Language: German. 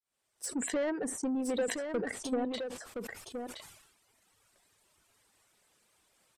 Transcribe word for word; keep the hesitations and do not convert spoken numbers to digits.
Zum Film ist sie nie wieder zurückgekehrt.